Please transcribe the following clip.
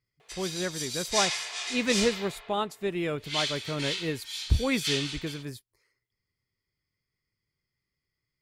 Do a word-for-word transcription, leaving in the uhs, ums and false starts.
poisons everything. That's why even his response video to Mike Licona is poisoned because of his